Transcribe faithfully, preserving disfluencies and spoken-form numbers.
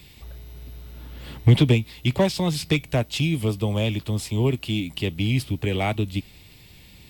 Muito bem. E quais são as expectativas, Dom Wellington, senhor que, que é bispo, prelado de